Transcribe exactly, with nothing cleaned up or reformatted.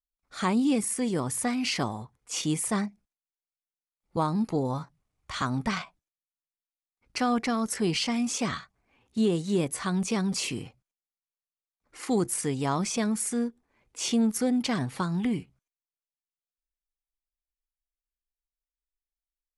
寒夜思有三首其三。王勃，唐代。朝朝翠山下，夜夜沧江曲。复此遥相思，青樽绽放绿。